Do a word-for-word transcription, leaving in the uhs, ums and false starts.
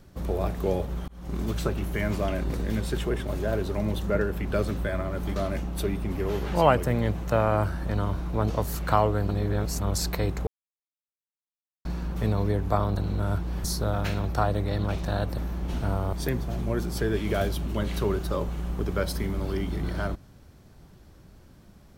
Polatko looks like he fans on it. In a situation like that, is it almost better if he doesn't fan on it, be on it, so you can get over it? Well, I like think it, uh, you know, one of Calvin Williams now skate, you know, weird bound and uh, it's, uh, you know, tied a game like that. Uh, Same time, what does it say that you guys went toe to toe with the best team in the league and you had them?